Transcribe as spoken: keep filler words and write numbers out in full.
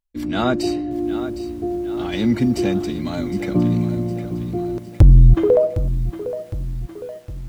If not, not, not, I am content in my own company.